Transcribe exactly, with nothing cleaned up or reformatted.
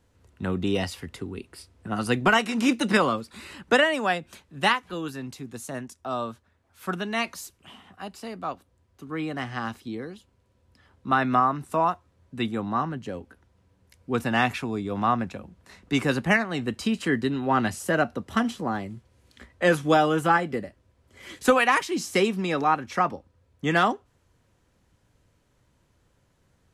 No D S for two weeks. And I was like, but I can keep the pillows. But anyway, that goes into the sense of, for the next, I'd say about three and a half years, my mom thought the Yo Mama joke was an actual Yo Mama joke. Because apparently the teacher didn't want to set up the punchline as well as I did it. So it actually saved me a lot of trouble, you know?